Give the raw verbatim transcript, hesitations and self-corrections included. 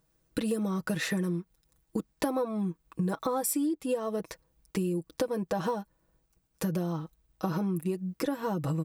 प्रियमाकर्षणम् उत्तमं न आसीत् यावत् ते उक्तवन्तः तदा अहं व्यग्रः अभवम्।